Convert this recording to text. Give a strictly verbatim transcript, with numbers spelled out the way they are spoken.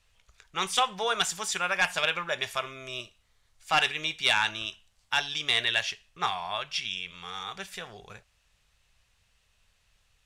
Non so voi, ma se fossi una ragazza avrei problemi a farmi fare i primi piani all'Imene la ce... No, Jim, per favore.